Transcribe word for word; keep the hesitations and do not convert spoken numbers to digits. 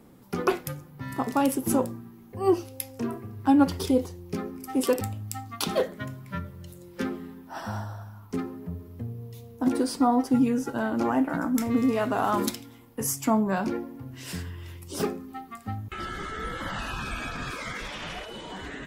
Why is it so... Mm. I'm not a kid. He's like... I'm too small to use uh, the right arm. Maybe the other arm is stronger.